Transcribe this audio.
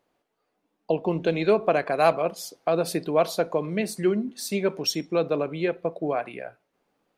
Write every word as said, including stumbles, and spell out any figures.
El contenidor per a cadàvers ha de situar-se com més lluny siga possible de la via pecuària.